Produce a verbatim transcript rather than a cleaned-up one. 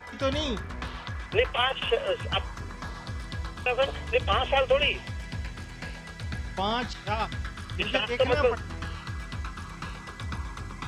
तो नहीं नहीं पाँच नहीं पाँच साल थोड़ी पाँच साल देखना